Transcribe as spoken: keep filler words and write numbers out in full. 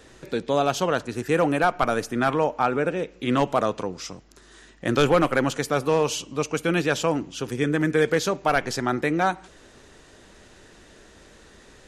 Y todas las obras que se hicieron era para destinarlo a albergue y no para otro uso. Entonces, bueno, creemos que estas dos, dos cuestiones ya son suficientemente de peso para que se mantenga